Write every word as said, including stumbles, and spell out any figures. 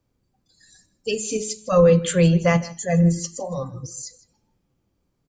This is poetry that transforms.